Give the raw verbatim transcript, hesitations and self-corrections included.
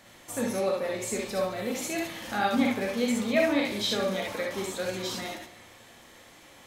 Золотый эликсир, темный эликсир. В некоторых есть гемы, еще в некоторых есть различные